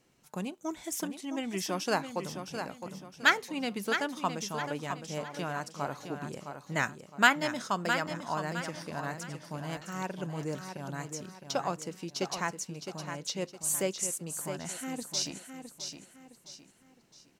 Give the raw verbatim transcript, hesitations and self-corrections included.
کنیم اون حس رو میتونیم بریم ریشه‌هاشو در خودمون پیدا کنیم. من تو این اپیزود نمیخوام به شما بگم که خیانت کار خوبیه. نه، من نمیخوام بگم اون آدمی که خیانت میکنه هر مدل خیانتی، چه عاطفی، چه چت میکنه، چه سکس میکنه، هر چی